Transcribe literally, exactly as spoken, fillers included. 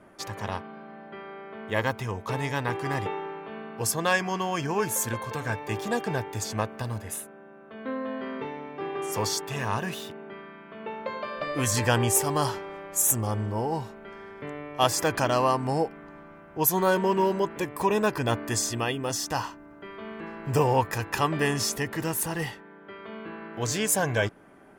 したから、やがてお金がなくなり、お供え物を用意することができなくなってしまったのです。そしてある日、氏神様、すまんのう。明日からはもうお供え物を持ってこれなくなってしまいました。どうか勘弁してくだされ。おじいさんが